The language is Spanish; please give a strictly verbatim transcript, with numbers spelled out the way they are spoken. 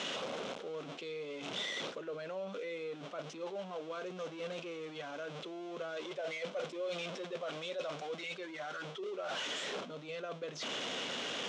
porque por lo menos eh, el partido con Jaguares no tiene que viajar a altura, y también el partido en Inter de Palmira tampoco tiene que viajar a altura, no tiene la adversidad